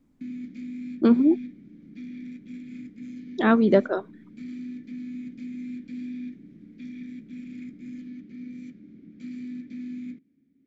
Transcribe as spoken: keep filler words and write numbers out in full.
Mmh. Ah oui, d'accord.